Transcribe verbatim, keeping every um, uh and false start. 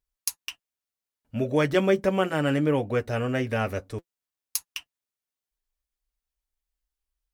Mũgwanja maita manana nĩ mĩrongo ĩtano na ithathatũ.